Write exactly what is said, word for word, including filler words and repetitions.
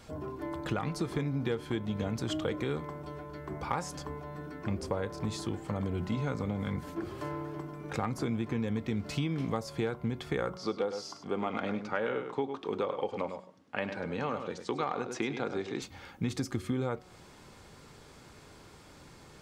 Klang zu finden, der für die ganze Strecke passt. Und zwar jetzt nicht so von der Melodie her, sondern einen Klang zu entwickeln, der mit dem Team, was fährt, mitfährt, sodass, wenn man einen Teil guckt oder auch noch einen Teil mehr oder vielleicht sogar alle zehn tatsächlich, nicht das Gefühl hat,